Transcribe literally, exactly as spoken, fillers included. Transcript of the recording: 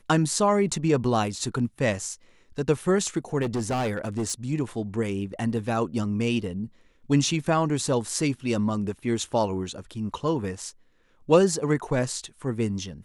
I'm sorry to be obliged to confess that the first recorded desire of this beautiful, brave, and devout young maiden, when she found herself safely among the fierce followers of King Clovis, was a request for vengeance.